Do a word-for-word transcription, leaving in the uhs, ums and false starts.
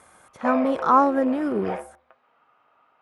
Tell me all the news.